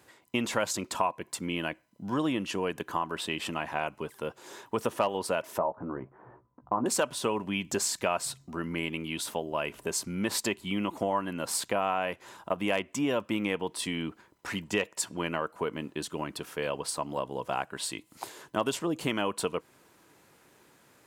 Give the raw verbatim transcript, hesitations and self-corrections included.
interesting topic to me, and I really enjoyed the conversation I had with the with the fellows at Falconry. On this episode, we discuss remaining useful life, this mystic unicorn in the sky, of the idea of being able to predict when our equipment is going to fail with some level of accuracy. Now, this really came out of a